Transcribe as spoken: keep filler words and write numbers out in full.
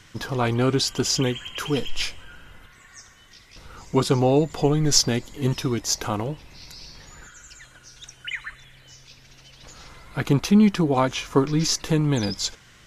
until I noticed the snake twitch. Was a mole pulling the snake into its tunnel? I continued to watch for at least ten minutes